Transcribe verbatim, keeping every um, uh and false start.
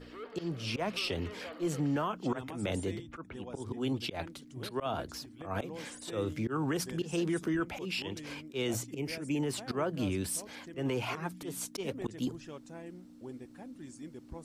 Injection is not recommended for people who inject drugs, all right? So if your risk behavior for your patient is intravenous drug use, then they have to stick with the